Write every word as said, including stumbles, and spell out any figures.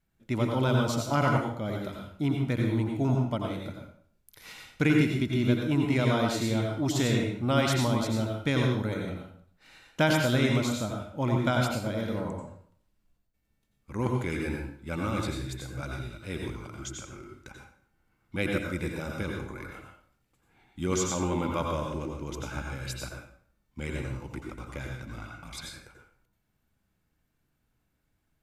olevansa arvokkaita imperiumin kumppaneita. Britit pitivät intialaisia usein naismaisina pelkureina. Tästä leimasta oli päästävä eroon. Rohkeiden ja naisellisten välillä ei voi olla ystävyyttä. Meitä pidetään pelkureina. Jos haluamme vapautua tuosta häpeästä, meidän on opittava käyttämään aseita.